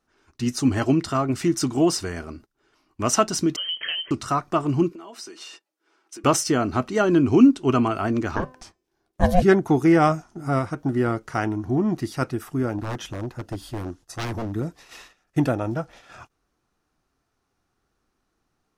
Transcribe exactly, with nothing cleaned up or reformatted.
die zum Herumtragen viel zu groß wären. Was hat es mit so tragbaren Hunden auf sich? Sebastian, habt ihr einen Hund oder mal einen gehabt? Also hier in Korea äh, hatten wir keinen Hund. Ich hatte früher in Deutschland hatte ich äh, zwei Hunde hintereinander.